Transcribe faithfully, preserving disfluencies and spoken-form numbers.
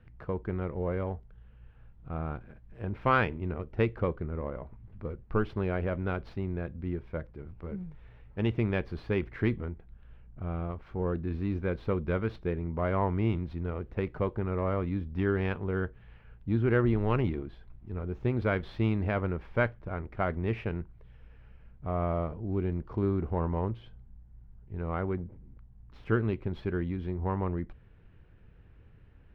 coconut oil. Uh, and fine, you know, take coconut oil. But personally, I have not seen that be effective. But mm. anything that's a safe treatment uh, for a disease that's so devastating, by all means, you know, take coconut oil, use deer antler, use whatever you want to use. You know, the things I've seen have an effect on cognition uh, would include hormones. You know, I would certainly consider using hormone replacement.